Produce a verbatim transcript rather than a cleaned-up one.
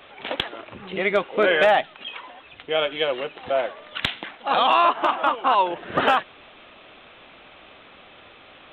You gotta go quick yeah, back. You gotta, you gotta whip it back. Oh!